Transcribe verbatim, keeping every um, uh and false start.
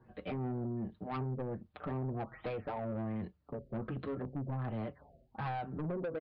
and one of the growing up stays over and with more people that got it. Um, remember